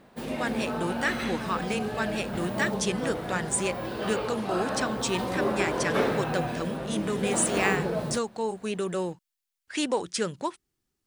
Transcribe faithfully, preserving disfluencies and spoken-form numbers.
Quan hệ đối tác của họ lên quan hệ đối tác chiến lược toàn diện được công bố trong chuyến thăm Nhà Trắng của Tổng thống Indonesia Joko Widodo. Khi Bộ trưởng Quốc